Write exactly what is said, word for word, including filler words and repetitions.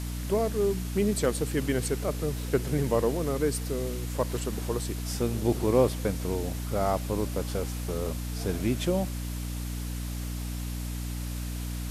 Doar inițial să fie bine setată pentru limba română, în rest foarte ușor de folosit. Sunt bucuros pentru că a apărut acest serviciu.